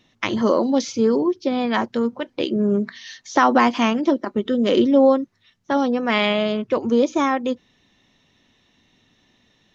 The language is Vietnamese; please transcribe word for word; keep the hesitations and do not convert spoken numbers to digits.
ảnh hưởng một xíu, cho nên là tôi quyết định sau ba tháng thực tập thì tôi nghỉ luôn. Xong rồi nhưng mà trộm vía sao đi